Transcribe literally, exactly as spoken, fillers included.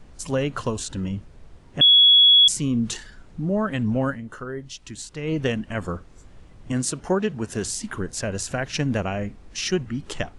lay close to me, and I seemed more and more encouraged to stay than ever, and supported with a secret satisfaction that I should be kept.